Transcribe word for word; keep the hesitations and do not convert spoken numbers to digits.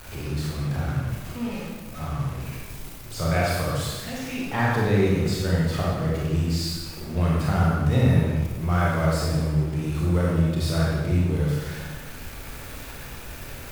at least one time. Mm. Um, so that's first. After they experience heartbreak at least one time, then my advice to them would be whoever you decide to be with,